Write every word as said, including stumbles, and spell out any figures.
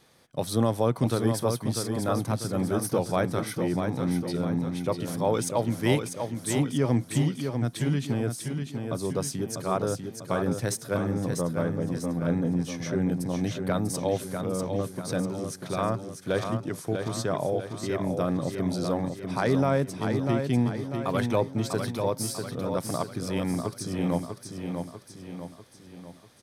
auf so einer Wolke auf unterwegs, so einer Wolke was du es genannt hatte, dann willst du auch weiter schweben. Und ähm, ich glaube, die Frau ist auf dem Weg zu ihrem Peak, natürlich, ne, jetzt, also dass sie jetzt gerade bei den Testrennen oder bei, bei diesen Rennen in schön jetzt noch nicht ganz auf hundert Prozent ist klar. Vielleicht liegt ihr Fokus ja auch eben dann auf dem Saison-Highlight in Peking, aber ich glaube nicht, dass sie trotz davon abgesehen wird sie noch